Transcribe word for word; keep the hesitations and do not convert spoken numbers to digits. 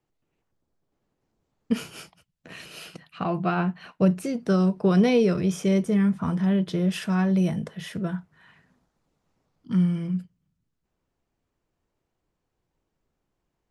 好吧，我记得国内有一些健身房，它是直接刷脸的，是吧？嗯，